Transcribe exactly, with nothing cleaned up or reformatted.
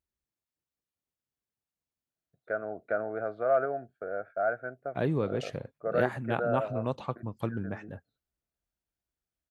كانوا كانوا بيهزروا عليهم في, في عارف انت ايوه يا في, باشا، في الجرايد احنا كده. نحن نضحك من قلب المحنه.